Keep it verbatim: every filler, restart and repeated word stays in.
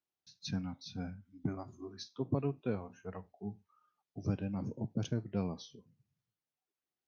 Inscenace byla v listopadu téhož roku uvedena v opeře v Dallasu.